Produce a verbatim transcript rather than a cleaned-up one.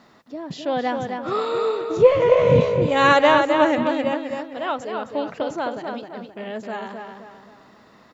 Yeah, sure. Then I was like, yay! Yeah, then I was so happy. Then, but then I was in a whole close, so I was like a bit embarrassed lah.